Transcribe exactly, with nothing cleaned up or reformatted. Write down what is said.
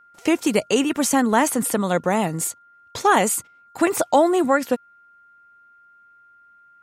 fifty to eighty percent less than similar brands. Plus, Quince only works with